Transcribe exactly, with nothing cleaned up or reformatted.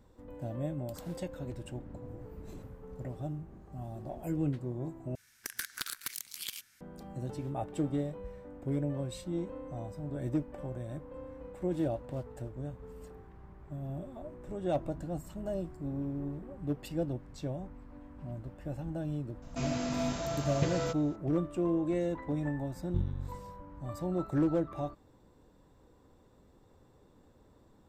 그 다음에 뭐 산책하기도 좋고 그러한 어, 넓은 그 공. 그래서 지금 앞쪽에 보이는 것이 어, 성도 에드폴의 프로지 아파트고요. 어, 프로지 아파트가 상당히 그 높이가 높죠. 어, 높이가 상당히 높고, 그 다음에 그 오른쪽에 보이는 것은 어, 성도 글로벌 파크